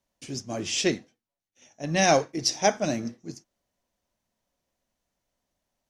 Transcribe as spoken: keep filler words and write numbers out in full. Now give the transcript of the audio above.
with my sheep. And now it's happening with